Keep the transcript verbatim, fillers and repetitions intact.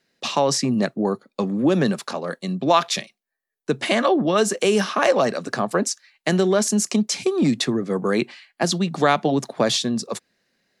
policy network of women of color in blockchain. The panel was a highlight of the conference, and the lessons continue to reverberate as we grapple with questions of